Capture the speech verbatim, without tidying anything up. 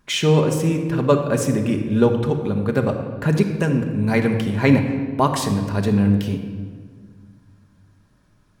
ꯁꯣ ꯑꯁꯤ ꯊꯕꯛ ꯑꯁꯤꯗꯒꯤ ꯂꯧꯊꯣꯛꯂꯝꯒꯗꯕ ꯈꯖꯤꯛꯇꯪ ꯉꯥꯏꯔꯝꯈꯤ ꯍꯥꯏꯅ ꯄꯥꯛ ꯁꯟꯅ ꯊꯥꯖꯅꯔꯝꯈꯤ꯫